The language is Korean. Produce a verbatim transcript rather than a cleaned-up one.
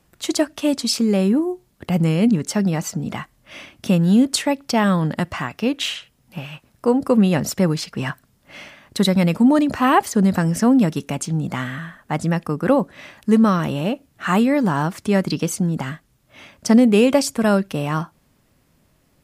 추적해 주실래요? 라는 요청이었습니다. Can you track down a package? 네, 꼼꼼히 연습해 보시고요. 조정현의 굿모닝 팝스 오늘 방송 여기까지입니다. 마지막 곡으로 르마의 Higher Love 띄워드리겠습니다. 저는 내일 다시 돌아올게요.